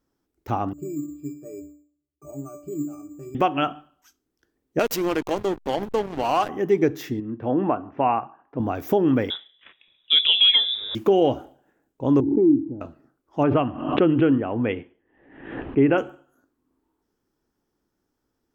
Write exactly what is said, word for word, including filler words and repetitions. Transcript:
談天說地，講下天南地北啦。有一次我哋講到廣東話一啲嘅傳統文化同埋風味，兒歌講到非常開心，津津有味。記得